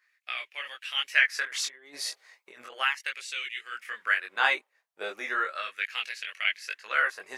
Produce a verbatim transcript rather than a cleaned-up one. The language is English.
uh, part of our Contact Center series. In the last episode, you heard from Brandon Knight, the leader of the Contact Center practice at Telarus, and his